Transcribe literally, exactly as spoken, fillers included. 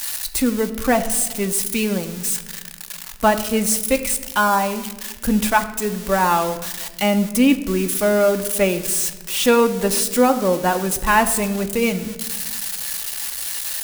to repress his feelings, but his fixed eye, contracted brow, and deeply furrowed face showed the struggle that was passing within.